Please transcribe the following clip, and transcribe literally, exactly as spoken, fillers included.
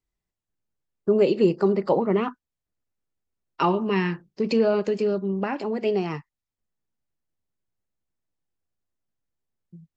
Tôi nghỉ việc công ty cũ rồi đó. Ồ mà tôi chưa tôi chưa báo cho ông cái tin này à.